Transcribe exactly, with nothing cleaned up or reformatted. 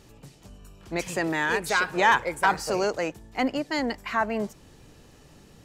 mix and match. Exactly. Yeah, exactly. Absolutely. And even having